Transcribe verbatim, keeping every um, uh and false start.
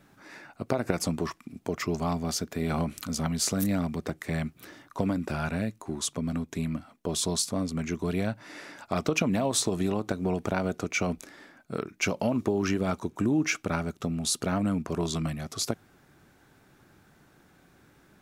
A párkrát som počúval vlastne tie jeho zamyslenia alebo také komentáre ku spomenutým posolstvám z Medžugoria. Ale to, čo mňa oslovilo, tak bolo práve to, čo, čo on používa ako kľúč práve k tomu správnemu porozumeniu. A to tak